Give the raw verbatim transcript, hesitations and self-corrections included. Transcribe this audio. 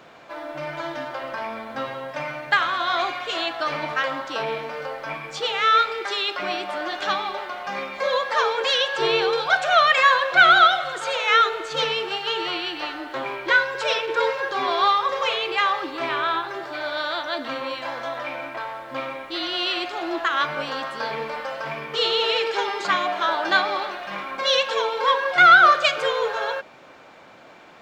刀劈狗汉奸，枪击鬼子头，虎口里救出了众乡亲，狼群中夺回了羊和牛，一通打鬼子，一通烧炮楼，一通